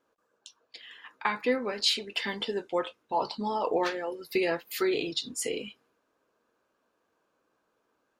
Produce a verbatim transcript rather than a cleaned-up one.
After which he returned to the Baltimore Orioles via free agency.